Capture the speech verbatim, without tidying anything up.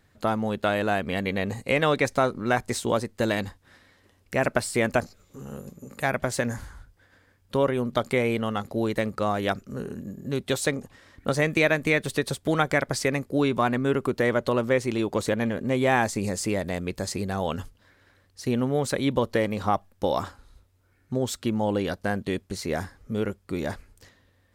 tai muita eläimiä, niin en, en oikeastaan lähtisi suosittelemaan kärpäsientä kärpäsen torjuntakeinona kuitenkaan. Ja nyt jos sen, no sen tiedän tietysti, että jos punakärpäsienen kuivaa, ne myrkyt eivät ole vesiliukoisia, ne, ne jää siihen sieneen, mitä siinä on. Siinä on muun muassa iboteenihappoa, muskimolia, tämän tyyppisiä myrkkyjä.